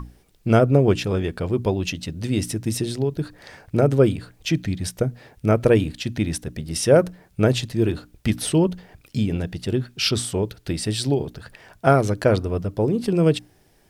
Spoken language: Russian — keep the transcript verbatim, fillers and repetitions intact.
На одного человека вы получите двести тысяч злотых, на двоих четыреста, на троих четыреста пятьдесят, на четверых пятьсот и на пятерых шестьсот тысяч злотых. А за каждого дополнительного